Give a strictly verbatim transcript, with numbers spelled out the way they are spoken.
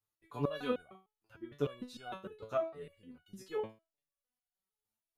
このラジオでは旅人の日常だったりとか、えー、日々の気づきを